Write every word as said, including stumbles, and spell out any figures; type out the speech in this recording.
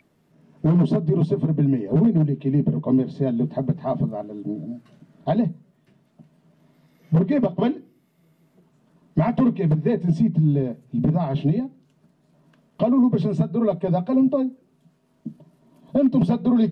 ونصدر صفر بالمية. وين ليكيليبر كوميرسيال اللي تحب تحافظ على ال... عليه؟ بورقيبه قبل مع تركيا بالذات نسيت البضاعه شنية؟ قالوا له باش نصدروا لك كذا، قال لهم طيب انتم صدروا لي